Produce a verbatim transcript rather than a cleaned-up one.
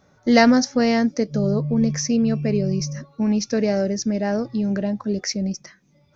Lamas fue ante todo un eximio periodista, un historiador esmerado y un gran coleccionista.